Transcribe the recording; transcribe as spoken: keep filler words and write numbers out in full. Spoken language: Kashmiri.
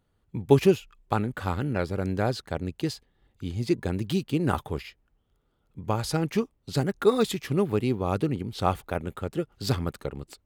بہٕ چھس پنٕنۍ كھاہن نظر انداز کرنہٕ کس یہنٛزِ گندگی كِنۍ ناخۄش۔ باسان چھ زنہٕ کٲنٛسہ چھنہٕ ؤری وادن یم صاف کرنہٕ خٲطرٕ زحمت کٔرمٕژ۔